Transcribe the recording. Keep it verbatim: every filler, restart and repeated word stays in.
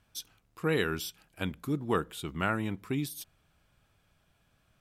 prayers, and good works of Marian priests